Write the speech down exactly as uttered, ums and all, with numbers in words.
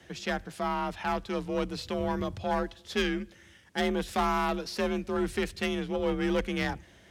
Chapter five, How to Avoid the Storm, Part two. Amos five, seven through fifteen is what we'll be looking at.